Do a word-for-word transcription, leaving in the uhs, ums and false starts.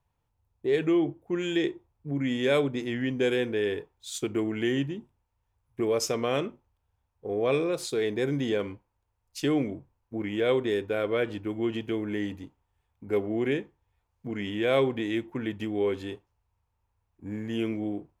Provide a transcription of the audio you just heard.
ɗeɗo kulle ɓuri yawde e windere nde so dow leydi dow asaman walla so e nder ndiyam cewngu ɓuri yawde e dabaji dogoji dow leydi. Gabure ɓuri yawde e kulle diwoje. Lingu